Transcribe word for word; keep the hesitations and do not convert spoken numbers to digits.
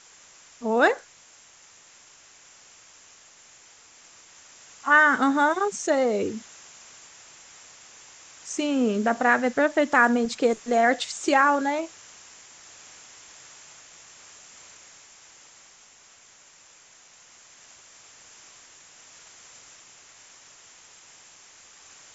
Oi? Ah, aham, sei. Sim, dá pra ver perfeitamente que ele é artificial, né?